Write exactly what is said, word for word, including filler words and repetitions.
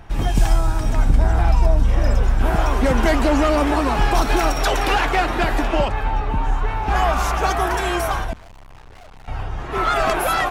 You big gorilla motherfucker! Don't black ass back and forth! Oh, struggle knees!